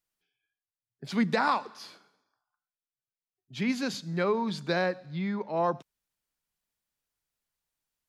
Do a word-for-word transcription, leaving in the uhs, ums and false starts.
And so we doubt. Jesus knows that you are